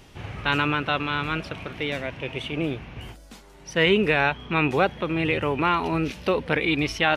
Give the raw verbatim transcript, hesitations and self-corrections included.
tanaman-tanaman seperti yang ada di sini, sehingga membuat pemilik rumah untuk berinisiatif